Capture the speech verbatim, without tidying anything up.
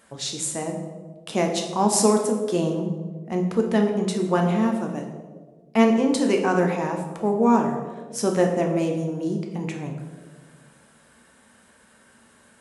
she said. Catch all sorts of game and put them into one half of it, and into the other half pour water, so that there may be meat and drink.